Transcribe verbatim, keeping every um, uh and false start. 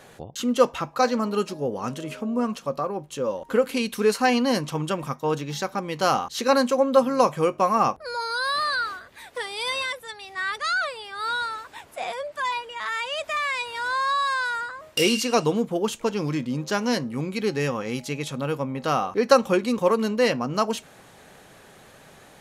심지어 밥까지 만들어주고 완전히 현모양처가 따로 없죠. 그렇게 이 둘의 사이는 점점 가까워지기 시작합니다. 시간은 조금 더 흘러 겨울방학. 에이지가 너무 보고 싶어진 우리 린짱은 용기를 내어 에이지에게 전화를 겁니다. 일단 걸긴 걸었는데 만나고 싶...